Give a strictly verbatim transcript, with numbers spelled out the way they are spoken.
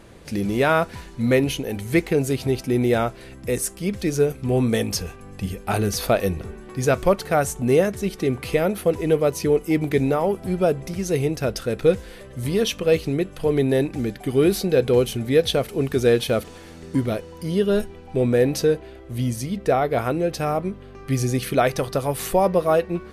linear, Menschen entwickeln sich nicht linear. Es gibt diese Momente, die alles verändern. Dieser Podcast nähert sich dem Kern von Innovation eben genau über diese Hintertreppe. Wir sprechen mit Prominenten, mit Größen der deutschen Wirtschaft und Gesellschaft über ihre Momente, wie sie da gehandelt haben, wie sie sich vielleicht auch darauf vorbereiten